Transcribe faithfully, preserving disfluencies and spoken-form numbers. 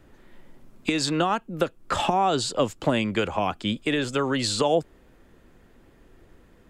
is not the cause of playing good hockey. It is the result.